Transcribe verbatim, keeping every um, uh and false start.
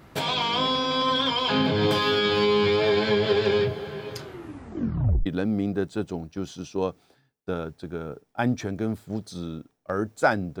人民的这种就是说的这个安全跟福祉而战的